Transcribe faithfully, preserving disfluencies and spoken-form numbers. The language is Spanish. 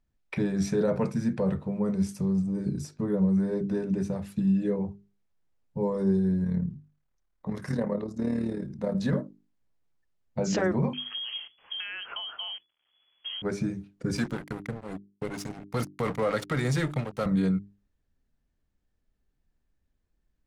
que será participar como en estos, de- estos programas de- del desafío o de, ¿cómo es que se llaman los de Nat Geo? ¿Al Sur- desnudo? Pues sí, entonces sí, pues creo que me voy por ese- pues por probar la experiencia y como también